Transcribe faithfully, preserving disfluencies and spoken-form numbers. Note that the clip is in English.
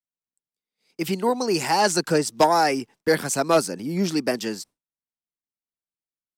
If he normally has the kos by Birchas Hamazon, he usually benches